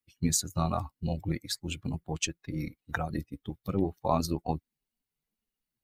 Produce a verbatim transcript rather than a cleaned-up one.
mjesec dana mogli i službeno početi graditi tu prvu fazu od